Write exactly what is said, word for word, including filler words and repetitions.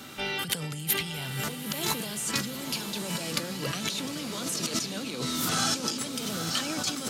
with the Leave P M. When you bank with us, you'll encounter a banker who actually wants to get to know you. You'll even get an entire team of